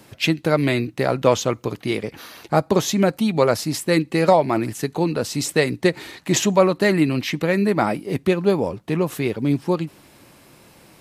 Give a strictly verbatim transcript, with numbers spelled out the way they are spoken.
centralmente addosso al portiere. Approssimativo l'assistente Roman, il secondo assistente, che su Balotelli non ci prende mai e per due volte lo ferma in fuori